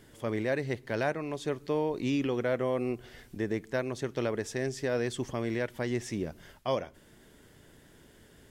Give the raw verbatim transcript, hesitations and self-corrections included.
Familiares escalaron, ¿no es cierto?, y lograron detectar, ¿no es cierto?, la presencia de su familiar fallecida. Ahora,